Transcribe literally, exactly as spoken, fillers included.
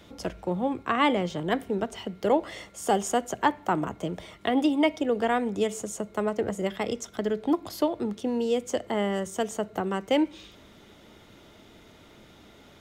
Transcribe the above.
تركوهم على جنب فيما تحضروا صلصه الطماطم. عندي هنا كيلوغرام ديال صلصه الطماطم اصدقائي، تقدروا تنقصوا من كميه صلصه الطماطم